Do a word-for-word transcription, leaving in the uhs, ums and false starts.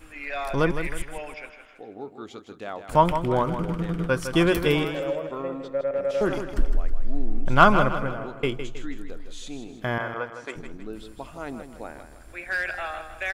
The uh, Olympic explosion. For workers at the Dow. Funk one. Let's give it a thirty. And now I'm gonna print out H. And let's see. Lives behind the plant. We heard a very